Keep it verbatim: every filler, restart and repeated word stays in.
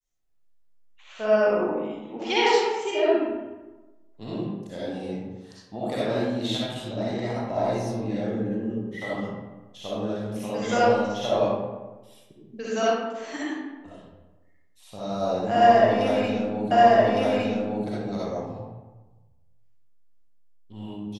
ف وفيها أشكال كتير أوي. ممكن اي شكل اي حد عايزه يعمل منه شبهه. الشبه ده يكون سواء بالظبط. شبه شبه. بالظبط. فدي برضه من الحاجات اللي ممكن ممكن نجربها. مم.